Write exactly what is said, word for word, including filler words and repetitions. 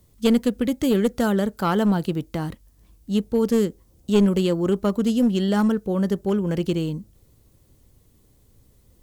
எனக்கு பிடித்த எழுத்தாளர் காலமாகிவிட்டார். இப்போது என்னுடைய ஒரு பகுதியும் இல்லாமல் போனது போல் உணர்கிறேன்.